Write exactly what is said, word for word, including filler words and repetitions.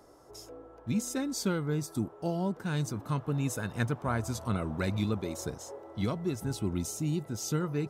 We send surveys to all kinds of companies and enterprises on a regular basis. Your business will receive the survey